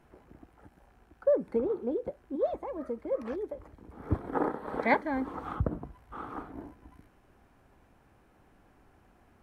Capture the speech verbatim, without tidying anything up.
Good, did he leave it? Yes, that was a good leave it. Trout time.